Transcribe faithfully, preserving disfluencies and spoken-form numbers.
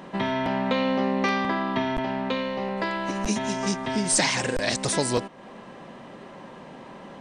سحر احتفظت